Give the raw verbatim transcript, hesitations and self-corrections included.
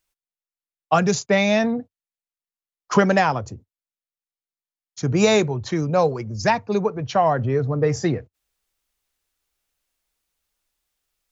understand criminality, to be able to know exactly what the charge is when they see it.